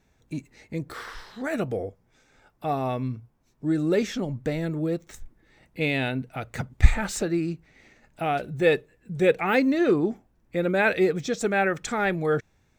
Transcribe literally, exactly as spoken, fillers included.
incredible um, relational bandwidth and uh, capacity uh, that that I knew in a matter. It was just a matter of time where